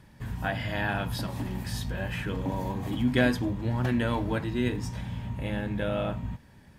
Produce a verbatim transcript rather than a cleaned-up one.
I have something special that you guys will want to know what it is, and uh,